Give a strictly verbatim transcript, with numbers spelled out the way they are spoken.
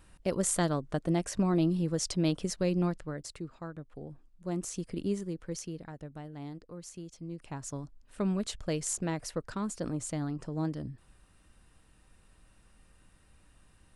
It was settled that the next morning he was to make his way northwards to Hartlepool, whence he could easily proceed either by land or sea to Newcastle, from which place smacks were constantly sailing to London.